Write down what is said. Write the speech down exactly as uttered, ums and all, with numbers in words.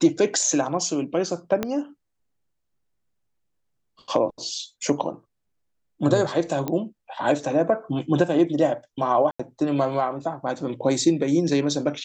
تفكس العناصر البايظه الثانيه خلاص شكرا. مدرب هيفتح هجوم، هيفتح لعبك، مدافع يبني لعب مع واحد تاني مع مدافع واحد كويسين باين زي مثلا باك